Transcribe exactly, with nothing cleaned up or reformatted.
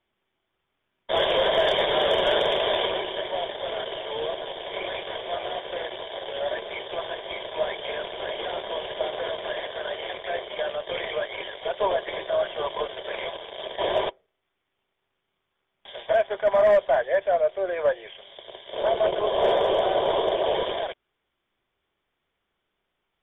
Здравствуй, Комарова Таня, это Анатолий Иванишин.